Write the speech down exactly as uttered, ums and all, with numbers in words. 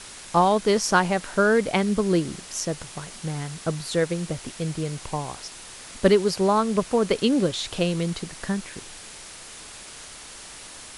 "All this I have heard and believed," said the white man, observing that the Indian paused. "But it was long before the English came into the country."